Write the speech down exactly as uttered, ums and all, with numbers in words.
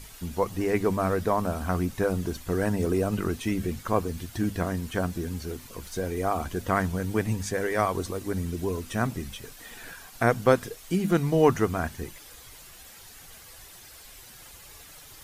what Diego Maradona, how he turned this perennially underachieving club into two-time champions of, of Serie A at a time when winning Serie A was like winning the World Championship. Uh, but even more dramatic,